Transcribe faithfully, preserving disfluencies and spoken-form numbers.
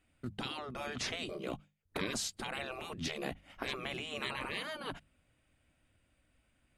Toldo il cigno, Castore il muggine e Melina la rana